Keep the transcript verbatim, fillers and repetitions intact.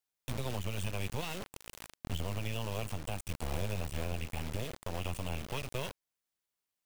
Como suele ser habitual, nos hemos venido a un lugar fantástico, ¿eh? De la ciudad de Alicante, como es la zona del puerto.